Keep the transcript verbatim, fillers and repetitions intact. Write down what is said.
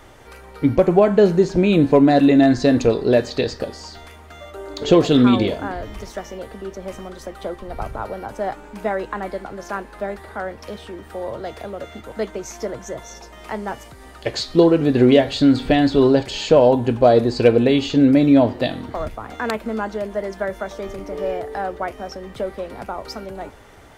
But what does this mean for Madeline and Central? Let's discuss. Social how, media. Uh, distressing it could be to hear someone just like joking about that when that's a very, and I didn't understand, very current issue for like a lot of people. Like they still exist, and that's exploded with reactions. Fans were left shocked by this revelation, many of them horrifying. And I can imagine that it's very frustrating to hear a white person joking about something like